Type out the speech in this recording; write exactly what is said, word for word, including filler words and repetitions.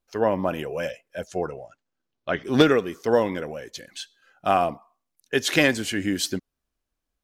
throwing money away at four to one, like literally throwing it away, James. Um, it's Kansas or Houston.